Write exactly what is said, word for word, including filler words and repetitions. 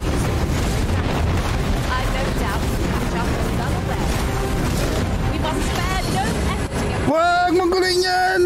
I've no doubt you catch up nonetheless. We must spare no effort to get... Wag, magaling yan!